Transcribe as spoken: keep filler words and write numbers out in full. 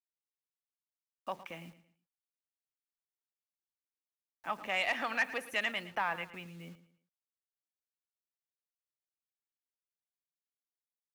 Ok, ok, è una questione mentale quindi.